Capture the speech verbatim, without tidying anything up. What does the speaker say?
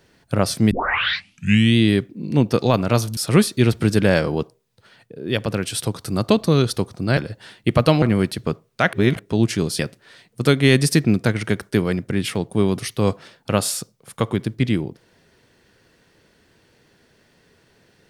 раз в месяц. И, ну, то, ладно, раз в сажусь и распределяю. Вот я потрачу столько-то на то-то, столько-то на это. И потом у него, типа, так или получилось, нет. В итоге я действительно так же, как ты, Ваня, пришел к выводу, что раз в какой-то период